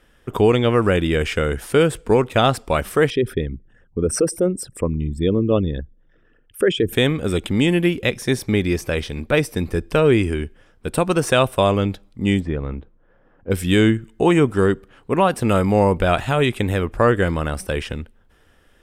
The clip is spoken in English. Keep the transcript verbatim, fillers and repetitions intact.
Recording of a radio show first broadcast by Fresh F M with assistance from New Zealand On Air. Fresh F M is a community access media station based in Te Tauihu, the top of the South Island, New Zealand. If you or your group would like to know more about how you can have a program on our station,